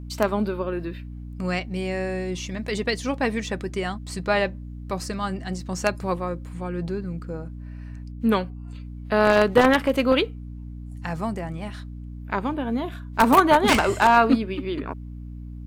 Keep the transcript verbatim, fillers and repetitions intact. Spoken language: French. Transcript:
juste avant de voir le deux. Ouais, mais euh, je suis même pas, j'ai pas, toujours pas vu le Chapeauté un. C'est pas la, forcément indispensable pour, avoir, pour voir le deux, donc... Euh... Non. Euh, dernière catégorie ? Avant-dernière. Avant-dernière ? Avant-dernière ? Bah, ah oui, oui, oui.